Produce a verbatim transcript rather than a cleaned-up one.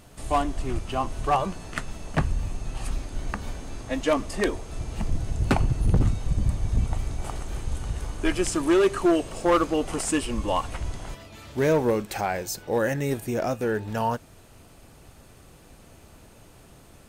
fun to jump from and jump to. They're just a really cool portable precision block. Railroad ties or any of the other non